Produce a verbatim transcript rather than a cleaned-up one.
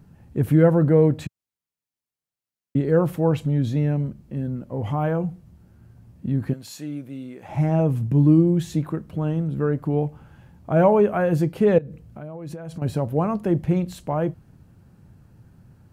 If you ever go to the Air Force Museum in Ohio, you can see the Have Blue secret plane. It's very cool. I always, I, as a kid, I always asked myself, why don't they paint spy